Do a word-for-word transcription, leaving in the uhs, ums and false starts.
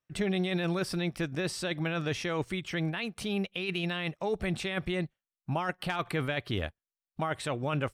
Tuning in and listening to this segment of the show featuring nineteen eighty-nine Open champion Mark Calcavecchia. Mark's a wonderful